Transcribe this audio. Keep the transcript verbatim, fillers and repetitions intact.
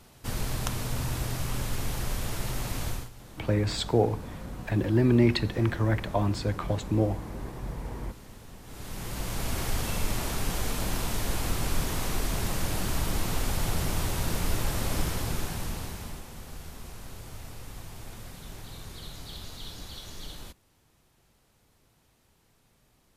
Player score. An eliminated incorrect answer cost more.